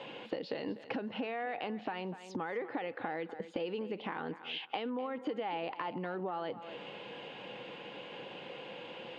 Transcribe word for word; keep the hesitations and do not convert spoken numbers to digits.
decisions, compare and find smarter credit cards, savings accounts, and more today at NerdWallet.